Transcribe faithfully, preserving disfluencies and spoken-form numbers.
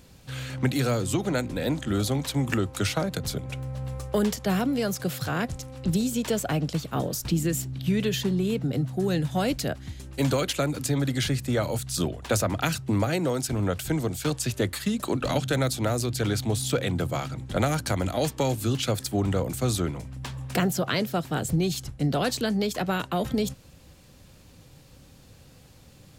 mit ihrer sogenannten Endlösung zum Glück gescheitert sind. Und da haben wir uns gefragt, wie sieht das eigentlich aus, dieses jüdische Leben in Polen heute? In Deutschland erzählen wir die Geschichte ja oft so, dass am achten Mai neunzehnhundertfünfundvierzig der Krieg und auch der Nationalsozialismus zu Ende waren. Danach kamen Aufbau, Wirtschaftswunder und Versöhnung. Ganz so einfach war es nicht. In Deutschland nicht, aber auch nicht